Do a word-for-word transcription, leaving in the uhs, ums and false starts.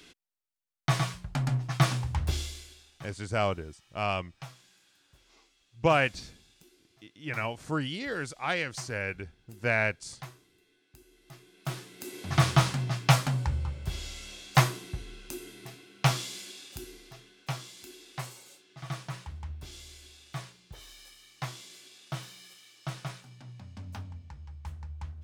That's just how it is. Um, but, you know, for years I have said that